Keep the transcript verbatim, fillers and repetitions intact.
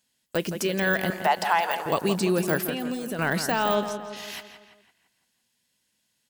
like, like dinner, dinner and bedtime and what we do with our families and ourselves.